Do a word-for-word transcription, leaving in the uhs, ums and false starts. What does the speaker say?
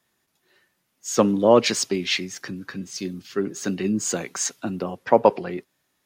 Some larger species can consume fruits and insects and are probably